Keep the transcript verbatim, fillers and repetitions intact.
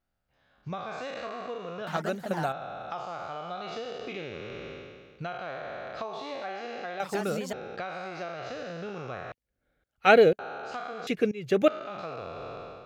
माखासे खाबुफोर मोननो हागोन होनना आसा खालामनानैसो फैदों। नाथाय खावसे आइजें आइलाखौनो गाज्रि जानायसो नुनो मोनबाय आरो साखोन सिखोननि जोबोद आंखाल दं।